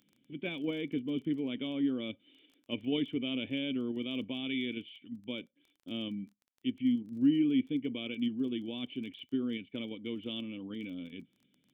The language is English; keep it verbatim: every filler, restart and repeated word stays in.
it that way because most people are like, oh, you're a, a voice without a head or without a body. And it's, but um, if you really think about it and you really watch and experience kind of what goes on in an arena, it